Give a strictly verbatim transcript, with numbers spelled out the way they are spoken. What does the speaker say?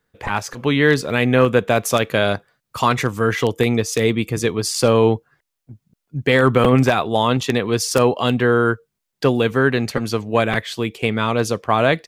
past couple years. And I know that that's like a controversial thing to say because it was so bare bones at launch and it was so under delivered in terms of what actually came out as a product.